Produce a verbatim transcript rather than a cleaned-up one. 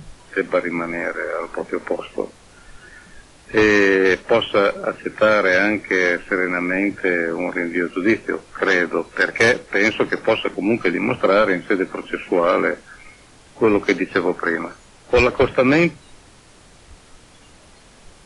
debba rimanere al proprio posto e possa accettare anche serenamente un rinvio a giudizio, credo, perché penso che possa comunque dimostrare in sede processuale quello che dicevo prima. Con l'accostamento